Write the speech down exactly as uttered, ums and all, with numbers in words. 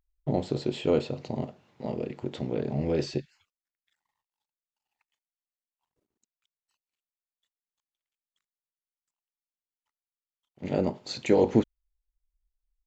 Bon, ça c'est sûr et certain. Ouais. Bon, bah écoute, on va, on va essayer. Ah non, si tu repousses.